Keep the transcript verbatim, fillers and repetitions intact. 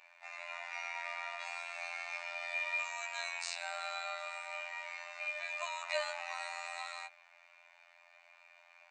想，不敢问。